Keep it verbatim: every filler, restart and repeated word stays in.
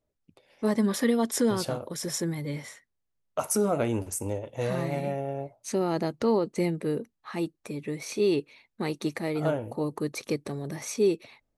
わ、でもそれはツアーじゃあ、がおすすめです。あ、ツアーがいいんですね。はい。えツアーだと全部入ってるし、まあ行き帰りのー、はい。航空チケットもだし、